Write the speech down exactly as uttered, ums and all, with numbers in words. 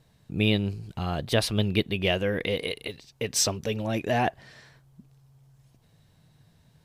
me and uh, Jessamine get together, it, it, it's, it's something like that.